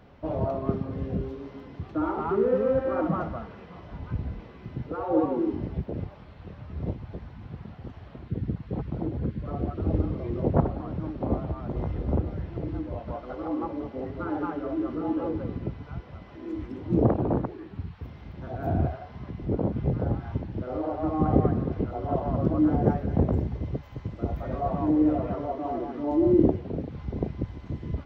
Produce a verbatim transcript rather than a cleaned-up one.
สามสิบพันบาทเล่าดี